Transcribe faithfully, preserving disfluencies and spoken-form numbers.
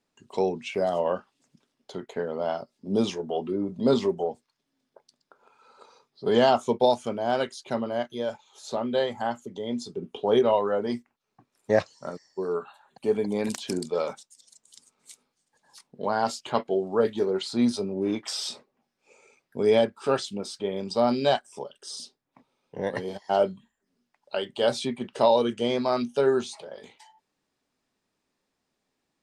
cold shower. Took care of that. Miserable, dude. Miserable. So, yeah, Football Fanatics coming at you Sunday. Half the games have been played already. Yeah. As we're getting into the last couple regular season weeks. We had Christmas games on Netflix. Yeah. We had, I guess you could call it a game on Thursday.